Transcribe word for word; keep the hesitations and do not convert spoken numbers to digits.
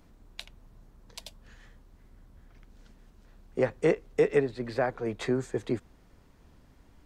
Yeah, it, it, it is exactly two fifty.